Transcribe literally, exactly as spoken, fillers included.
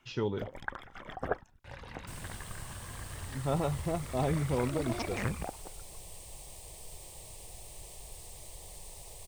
bir şey oluyor. Aynı ondan işte.